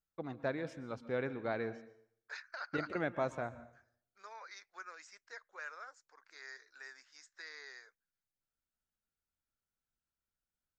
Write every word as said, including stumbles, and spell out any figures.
Comentarios en los peores lugares. Siempre me pasa. No, y bueno, ¿y si te acuerdas? Porque le dijiste,